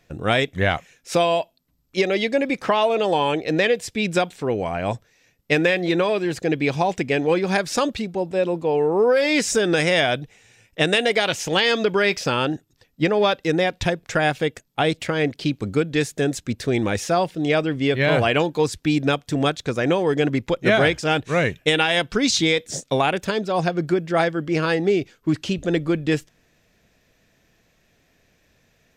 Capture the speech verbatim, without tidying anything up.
right? Yeah. So, you know, you're going to be crawling along, and then it speeds up for a while, and then you know there's going to be a halt again. Well, you'll have some people that'll go racing ahead, and then they got to slam the brakes on. You know what? In that type of traffic, I try and keep a good distance between myself and the other vehicle. Yeah. I don't go speeding up too much because I know we're going to be putting yeah, the brakes on. Right. And I appreciate a lot of times I'll have a good driver behind me who's keeping a good distance.